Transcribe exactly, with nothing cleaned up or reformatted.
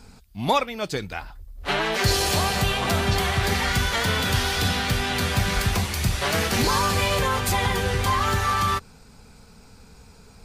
Morning ochenta.